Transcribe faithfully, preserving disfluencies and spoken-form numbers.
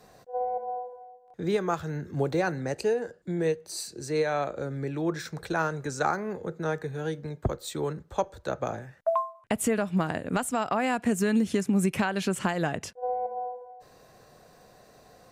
Wir machen modernen Metal mit sehr äh, melodischem, klaren Gesang und einer gehörigen Portion Pop dabei. Erzähl doch mal, was war euer persönliches musikalisches Highlight?